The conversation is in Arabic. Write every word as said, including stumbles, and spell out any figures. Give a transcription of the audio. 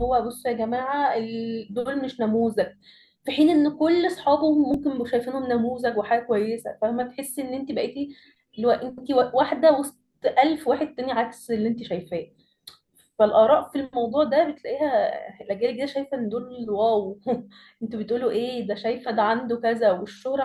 هو بصوا يا جماعة ال- دول مش نموذج، في حين ان كل اصحابه ممكن يبقوا شايفينهم نموذج وحاجة كويسة. فاهمة؟ تحسي ان انت بقيتي الو... انت و- واحدة وسط ألف واحد تاني عكس اللي انت شايفاه. فالآراء في الموضوع ده بتلاقيها الأجيال الجديدة شايفة ان دول واو. انتوا بتقولوا ايه؟ ده شايفة ده عنده كذا والشهرة